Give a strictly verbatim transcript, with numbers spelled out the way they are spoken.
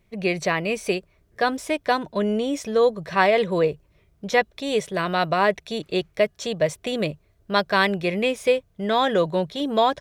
गिर जाने से कम से कम उन्नीस लोग घायल हुए, जबकि इस्लामाबाद की एक कच्ची बस्ती में मकान गिरने से नौ लोगों की मौत